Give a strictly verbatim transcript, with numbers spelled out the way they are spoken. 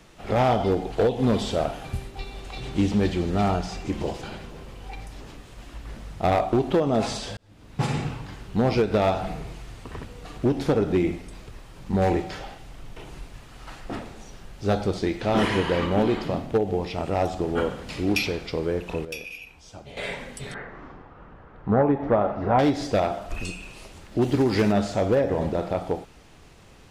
pravog odnosa između nas i Boga. A u to nas može da utvrdi molitva. Zato se i kaže da je molitva pobožan razgovor duše čovekove sa Bogom. Molitva zaista udružena sa verom, da tako